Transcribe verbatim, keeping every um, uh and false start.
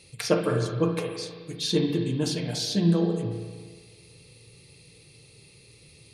except for his bookcase, which seemed to be missing a single